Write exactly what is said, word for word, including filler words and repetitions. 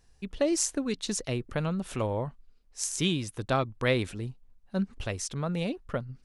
He placed the witch's apron on the floor, seized the dog bravely, and placed him on the apron.